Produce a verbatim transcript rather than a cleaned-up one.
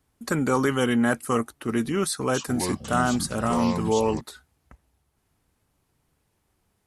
Content Delivery Network to reduce latency times around the world.